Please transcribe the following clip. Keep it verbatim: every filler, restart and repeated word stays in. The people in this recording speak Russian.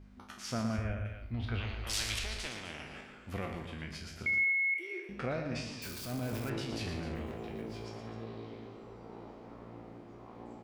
самое, ну скажем, замечательное в работе медсестры и крайность самое отвратительное в работе медсестры.